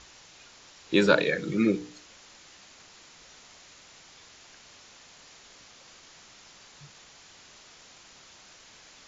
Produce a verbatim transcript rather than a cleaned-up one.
يزعق يعني يموت.